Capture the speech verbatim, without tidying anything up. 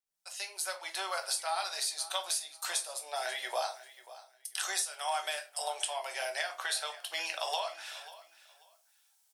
the things that we do at the start of this is, obviously Chris doesn't know who you are. Chris and I met a long time ago now. Chris helped me a lot.